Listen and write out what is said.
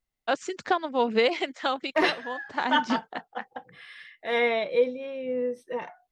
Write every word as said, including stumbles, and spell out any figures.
Eu sinto que eu não vou ver, então fica à vontade. É, eles, eh